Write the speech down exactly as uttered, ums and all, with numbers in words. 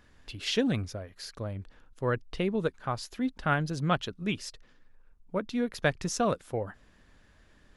Fifty shillings, I exclaimed, for a table that costs three times as much at least. What do you expect to sell it for?